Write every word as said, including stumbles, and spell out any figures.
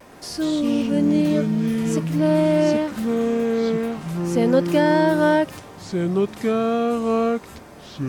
Souvenir, c'est clair. C'est notre caractère. C'est notre caractère.